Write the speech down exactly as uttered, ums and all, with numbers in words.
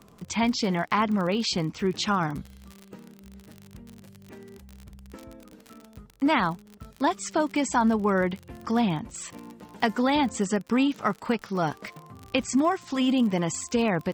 attention or admiration through charm. Now, let's focus on the word glance. A glance is a brief or quick look. It's more fleeting than a stare but